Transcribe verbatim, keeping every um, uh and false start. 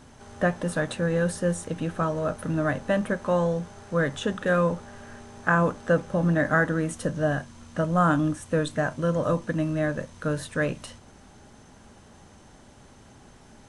Ductus arteriosus, if you follow up from the right ventricle, where it should go out the pulmonary arteries to the, the lungs, there's that little opening there that goes straight